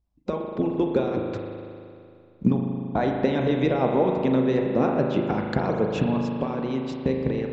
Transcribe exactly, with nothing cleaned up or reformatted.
Dá o pulo do gato. No- aí tem a reviravolta, que na verdade a casa tinha umas paredes secretas.